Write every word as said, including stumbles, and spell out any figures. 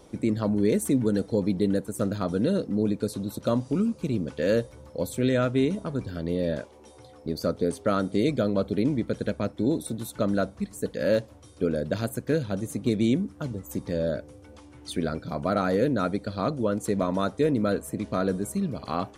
ඉතින් හමුවේ සිදුවන කොවිඩ් එන්නත සඳහා වන මූලික සුදුසුකම් පුළුල් කිරීමට ඕස්ට්‍රේලියාවේ අවධානය. නිව් සවුත් වේල්ස් ප්‍රාන්තයේ ගම් වතුරින් විපතට පත් වූ සුදුසුකම් ලත් පිරිසට ඩොලර් දහසක හදිසි ගෙවීම් අද සිට. ශ්‍රී ලංකා වරාය නාවික හා ගුවන් සේවා අමාත්‍ය නිමල් සිරිපාලද සිල්වා